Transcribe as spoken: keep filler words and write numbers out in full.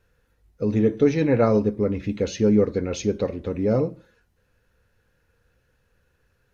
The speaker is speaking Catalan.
El director general de Planificació i Ordenació Territorial